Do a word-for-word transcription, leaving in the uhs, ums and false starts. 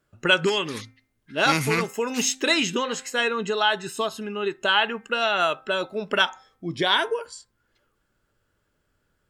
pra dono. Né? Uhum. Foram, foram uns três donos que saíram de lá de sócio minoritário pra, pra comprar o Jaguars,